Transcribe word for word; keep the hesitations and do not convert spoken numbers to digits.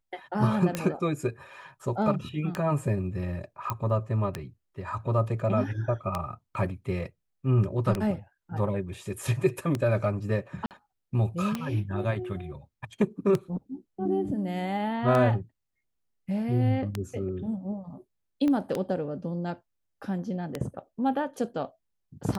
ああ、なるほど。ドイツ、そこうん、から新うん、幹線で函館まで行って、函館からレンタカー借りて、うん、小樽まではい、はい。ドライブして連れてったみたいな感じで、もうかなりええ長い距離を。本当ですね。はい。えそうなんです。ーえ、うんうん。今って小樽はどんな感じなんですか？まだちょっと